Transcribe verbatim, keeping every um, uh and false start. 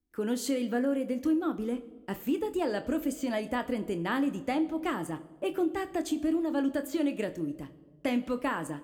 Conoscere il valore del tuo immobile? Affidati alla professionalità trentennale di Tempo Casa e contattaci per una valutazione gratuita. Tempo Casa,